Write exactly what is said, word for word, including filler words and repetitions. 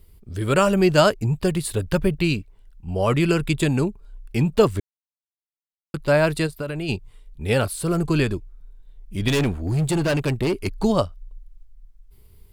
వివరాల మీద ఇంతటి శ్రద్ధ పెట్టి మాడ్యులర్ కిచెన్ను ఇంత వివరంగా తయారు చేస్తారని నేనస్సలు అనుకోలేదు. ఇది నేను ఊహించిన దానికంటే ఎక్కువ!